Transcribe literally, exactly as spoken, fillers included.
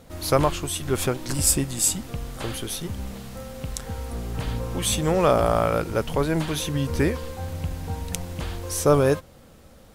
Ça marche aussi de le faire glisser d'ici, comme ceci. Ou sinon, la, la, la troisième possibilité, ça va être